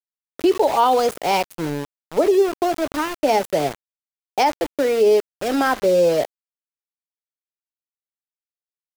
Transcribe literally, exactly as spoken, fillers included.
people always ask me, where do you record your podcast at? At the crib, in my bed,